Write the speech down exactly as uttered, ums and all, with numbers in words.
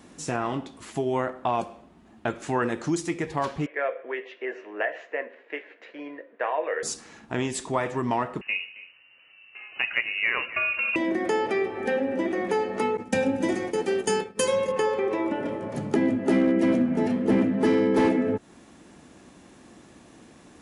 sound for a, a for an acoustic guitar pickup, which is less than fifteen dollars. I mean, it's quite remarkable.